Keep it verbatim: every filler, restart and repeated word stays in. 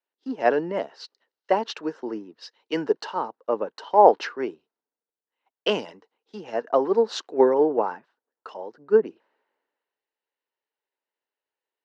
He had a nest, thatched with leaves, in the top of a tall tree. And he had a little squirrel wife called Goody.